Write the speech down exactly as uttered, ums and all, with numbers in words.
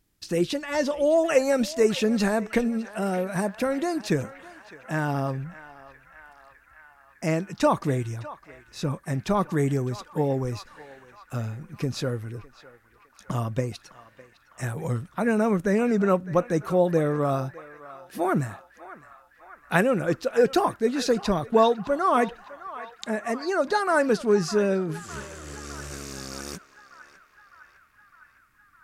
station, as all A M stations have con, uh, have turned into, um, and talk radio. So, and talk radio is always uh, conservative uh, based, uh, or I don't know if they don't even know what they call their uh, format. I don't know. It's uh, talk. They just say talk. Well, Bernard, uh, and you know, Don Imus was. Uh,